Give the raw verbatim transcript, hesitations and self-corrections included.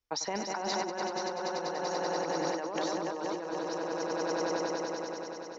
Recent ha descobert les llavors